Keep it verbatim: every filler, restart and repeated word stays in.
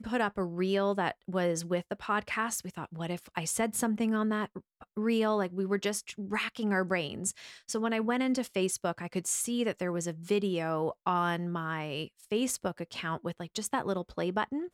put up a reel that was with the podcast. We thought, what if I said something on that reel? Like we were just racking our brains. So when I went into Facebook, I could see that there was a video on my Facebook account with like just that little play button.